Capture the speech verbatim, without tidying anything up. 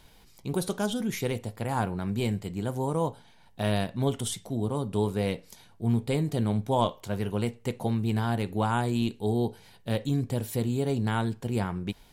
In questo caso riuscirete a creare un ambiente di lavoro eh, molto sicuro, dove un utente non può, tra virgolette, combinare guai o eh, interferire in altri ambiti.